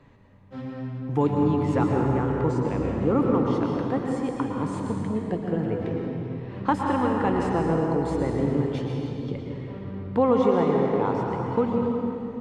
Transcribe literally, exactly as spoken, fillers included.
Vodník zahoňal, pozdravil, rovnou šel k peci a na stupni pekl ryby. Hastrmanka nesla na rukou své nejmladší dítě. Položila jen prázdné kolíno